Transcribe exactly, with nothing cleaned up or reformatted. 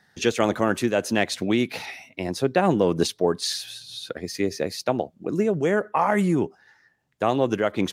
just around the corner too. That's next week. And so download the sports. I see, I stumble. Leah, where are you? Download the DraftKings